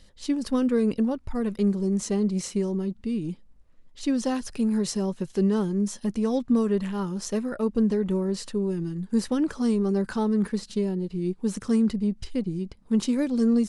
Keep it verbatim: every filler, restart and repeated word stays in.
She was wondering in what part of England Sandy Seal might be. She was asking herself if the nuns at the old moated house ever opened their doors to women whose one claim on their common Christianity was the claim to be pitied, when she heard Linley's